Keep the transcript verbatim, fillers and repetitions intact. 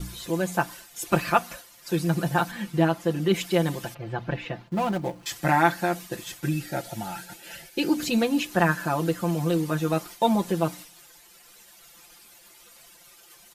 slovesa sprchat, což znamená dát se do deště nebo také zapršet. No nebo špráchat, tedy šplíchat a máchat. I u příjmení špráchal bychom mohli uvažovat o motivaci.